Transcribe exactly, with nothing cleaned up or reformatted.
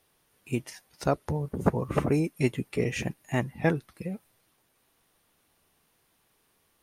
Its support for free education and healthcare.